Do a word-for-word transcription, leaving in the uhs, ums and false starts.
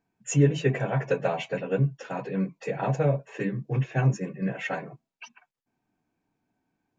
Zierliche Charakterdarstellerin trat im Theater, Film und Fernsehen in Erscheinung.